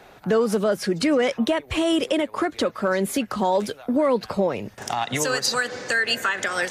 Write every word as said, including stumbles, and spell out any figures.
Those of us who do it get paid in a cryptocurrency called WorldCoin. Uh, so it's worth thirty-five dollars.